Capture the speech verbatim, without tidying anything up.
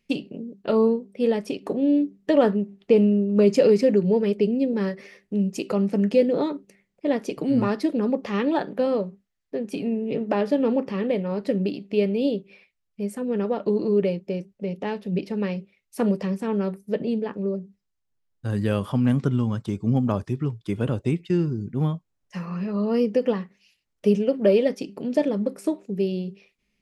Chị ừ thì là chị cũng tức là tiền mười triệu thì chưa đủ mua máy tính, nhưng mà ừ, chị còn phần kia nữa. Thế là chị cũng Ừ. báo trước nó một tháng lận cơ. Tức là chị báo trước nó một tháng để nó chuẩn bị tiền ý. Thế xong rồi nó bảo ừ ừ để để để tao chuẩn bị cho mày. Xong một tháng sau nó vẫn im lặng luôn. Là giờ không nhắn tin luôn à? Chị cũng không đòi tiếp luôn, chị phải đòi tiếp chứ đúng không? Trời ơi, tức là thì lúc đấy là chị cũng rất là bức xúc vì